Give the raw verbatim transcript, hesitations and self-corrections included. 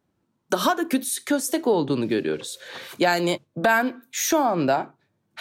Daha da kötüsü köstek olduğunu görüyoruz. Yani ben şu anda